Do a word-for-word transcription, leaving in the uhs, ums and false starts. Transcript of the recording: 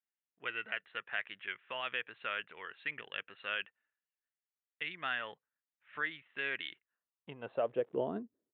whether that's a package of five episodes or a single episode, email free thirty in the subject line